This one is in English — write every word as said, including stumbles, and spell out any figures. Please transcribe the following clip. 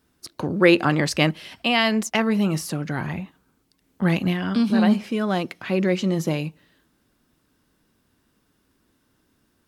It's great on your skin. And everything is so dry right now mm-hmm. that I feel like hydration is a